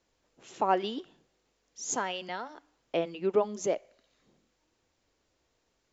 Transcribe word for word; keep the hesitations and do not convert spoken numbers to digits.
Fali, Saina, and Aurangzeb.